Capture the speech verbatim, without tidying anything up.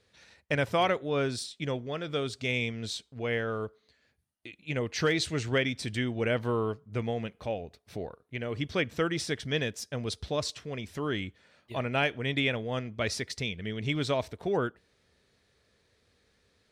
And I thought it was, you know, one of those games where, you know, Trayce was ready to do whatever the moment called for. You know, he played thirty-six minutes and was plus twenty-three yeah. on a night when Indiana won by sixteen. I mean, when he was off the court,